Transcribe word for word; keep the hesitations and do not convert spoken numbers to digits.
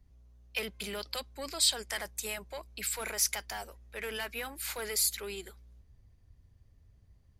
El piloto pudo saltar a tiempo y fue rescatado, pero el avión fue destruido.